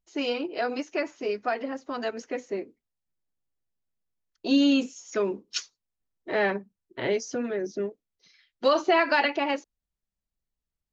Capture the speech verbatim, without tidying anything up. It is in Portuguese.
Sim, eu me esqueci. Pode responder, eu me esqueci. Isso. É, é isso mesmo. Você agora quer